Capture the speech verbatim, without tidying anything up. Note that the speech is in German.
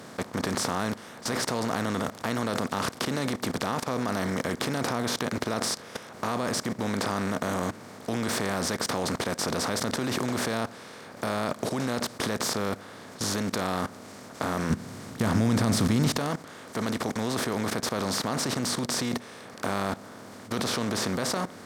mit den Zahlen, sechstausendeinhundertacht Kinder gibt, die Bedarf haben an einem äh, Kindertagesstättenplatz, aber es gibt momentan äh, ungefähr sechstausend Plätze. Das heißt natürlich ungefähr äh, hundert Plätze sind da ähm, ja, momentan zu wenig da. Wenn man die Prognose für ungefähr zwanzig zwanzig hinzuzieht, äh, wird es schon ein bisschen besser.